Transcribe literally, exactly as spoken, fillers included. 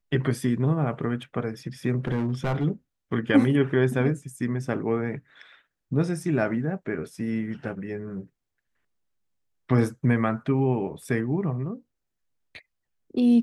Y pues sí, ¿no? Aprovecho para decir siempre usarlo, porque a mí yo creo esta vez sí sí me salvó de, no sé si la vida, pero sí también, pues me mantuvo seguro, ¿no? ¿Y